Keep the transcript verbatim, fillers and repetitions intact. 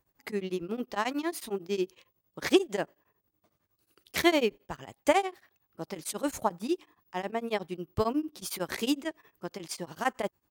que les montagnes sont des rides créées par la Terre quand elle se refroidit, à la manière d'une pomme qui se ride quand elle se ratatine